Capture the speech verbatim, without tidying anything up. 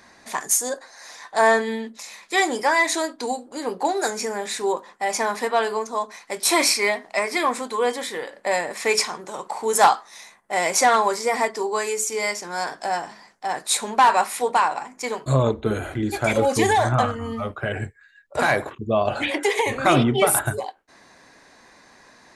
反思。嗯，就是你刚才说读那种功能性的书，呃，像非暴力沟通，呃，确实，呃，这种书读了就是呃非常的枯燥。呃，像我之前还读过一些什么呃呃穷爸爸富爸爸这种，嗯，对，理财的书我觉得啊嗯，OK，太枯燥了，我对，没看了一半。意思。